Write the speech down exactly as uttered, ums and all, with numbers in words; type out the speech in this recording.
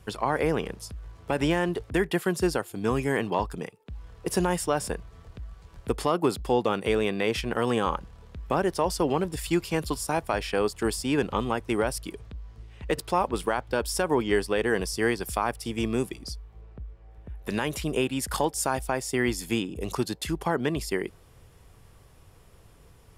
are aliens. By the end, their differences are familiar and welcoming. It's a nice lesson. The plug was pulled on Alien Nation early on, but it's also one of the few cancelled sci-fi shows to receive an unlikely rescue. Its plot was wrapped up several years later in a series of five T V movies. The nineteen eighties cult sci-fi series V includes a two-part miniseries